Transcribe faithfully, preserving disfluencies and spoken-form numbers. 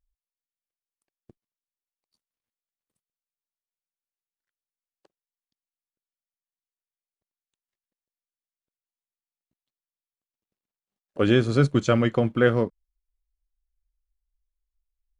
Oye, eso se escucha muy complejo.